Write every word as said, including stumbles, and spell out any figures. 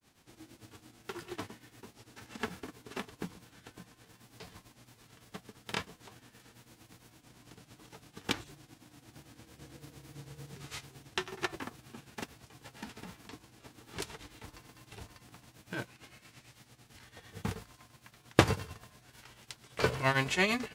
Iron chain.